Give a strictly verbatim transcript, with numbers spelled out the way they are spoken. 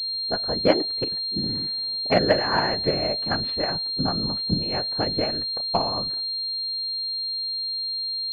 att ta hjälp till? Mm. Eller är det kanske att man måste mer ta hjälp av